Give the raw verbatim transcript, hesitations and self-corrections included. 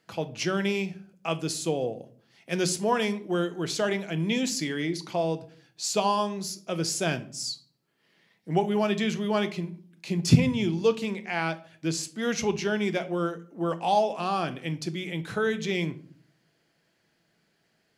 called Journey of the Soul. And this morning, we're, we're starting a new series called Songs of Ascents. And what we want to do is we want to con- continue looking at the spiritual journey that we're, we're all on, and to be encouraging